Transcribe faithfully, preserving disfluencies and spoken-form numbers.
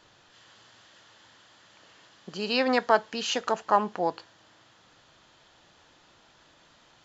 деревня подписчиков компот